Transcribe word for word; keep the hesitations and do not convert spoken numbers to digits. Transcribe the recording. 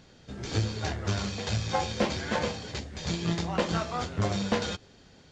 Want supper?